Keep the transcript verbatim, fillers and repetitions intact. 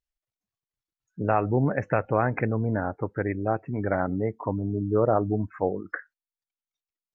L'album è stato anche nominato per il Latin Grammy come miglior album folk.